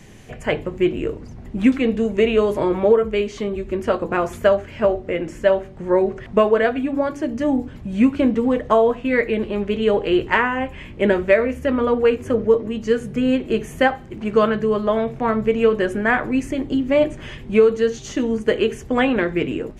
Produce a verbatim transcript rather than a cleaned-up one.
type of videos. You can do videos on motivation, you can talk about self-help and self-growth, but whatever you want to do, you can do it all here in InVideo A I in a very similar way to what we just did, except if you're going to do a long form video that's not recent events, you'll just choose the explainer video.